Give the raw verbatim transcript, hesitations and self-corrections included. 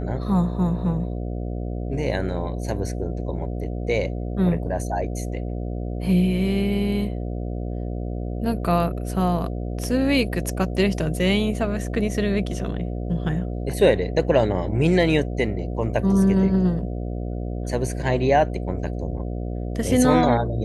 な。はあはあはあ、で、あの、サブスクのとこ持ってって、うん、これくださいっつって。へえ。なんかさ、ツーウィーク使ってる人は全員サブスクにするべきじゃない？もはや。え、そうやで。だからな、みんなに言ってんねん、コンタクトつけてる。サブスク入りやってコンタクトの。私の